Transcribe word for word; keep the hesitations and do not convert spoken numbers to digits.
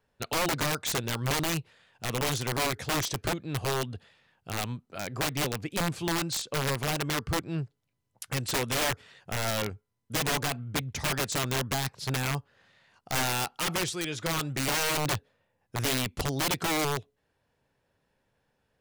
Now, oligarchs and their money, uh, the ones that are very close to Putin, hold um, a great deal of influence over Vladimir Putin. And so they're, uh, they've all got big targets on their backs now. Uh, obviously, it has gone beyond the political